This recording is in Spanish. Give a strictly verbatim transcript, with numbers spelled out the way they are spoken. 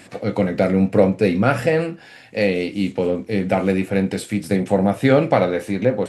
conectarle un prompt de imagen eh, y puedo eh, darle diferentes feeds de información para decirle, pues